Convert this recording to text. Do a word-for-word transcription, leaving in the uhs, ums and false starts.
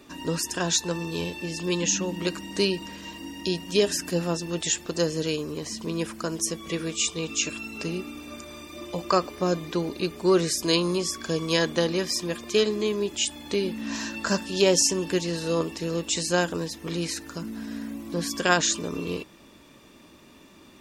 Но страшно мне, изменишь облик ты, и дерзкое возбудишь подозрение, сменив в конце привычные черты. О, как паду, и горестно, и низко, не одолев смертельные мечты, как ясен горизонт, и лучезарность близко, но страшно мне.